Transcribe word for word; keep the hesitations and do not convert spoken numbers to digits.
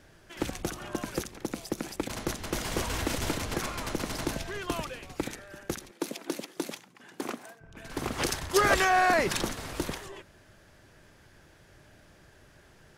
Grenade!